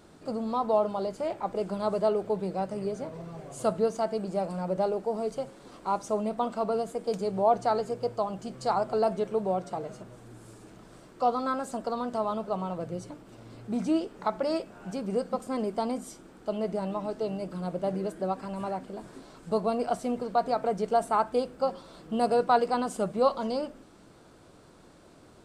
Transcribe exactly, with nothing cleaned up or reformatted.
રૂમમાં બોર્ડ મળે છે, આપણે ઘણા બધા લોકો ભેગા થઈએ છીએ, સભ્યો સાથે બીજા ઘણા બધા લોકો હોય છે। આપ સૌને પણ ખબર હશે કે જે બોર્ડ ચાલે છે કે ત્રણથી ચાર કલાક જેટલું બોર્ડ ચાલે છે। કોરોનાનું સંક્રમણ થવાનું પ્રમાણ વધે છે। બીજી આપણે જે વિરોધ પક્ષના નેતાને જ તમને ધ્યાનમાં હોય તો એમને ઘણા બધા દિવસ દવાખાનામાં રાખેલા। ભગવાનની અસીમ કૃપાથી આપણા જેટલા સાત એક નગરપાલિકાના સભ્યો અને